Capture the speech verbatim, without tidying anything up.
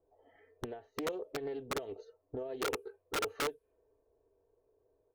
Nació en el Bronx, Nueva York, pero fue